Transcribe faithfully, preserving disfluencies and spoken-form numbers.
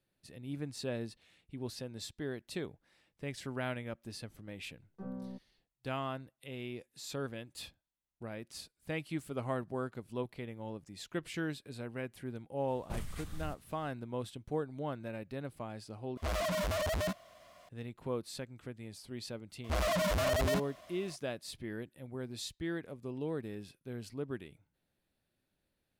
and even says he will send the Spirit too. Thanks for rounding up this information. Don, a servant, writes, thank you for the hard work of locating all of these scriptures. As I read through them all, I could not find the most important one that identifies the Holy... And then he quotes Second Corinthians three seventeen. Now the Lord is that Spirit, and where the Spirit of the Lord is, there is liberty.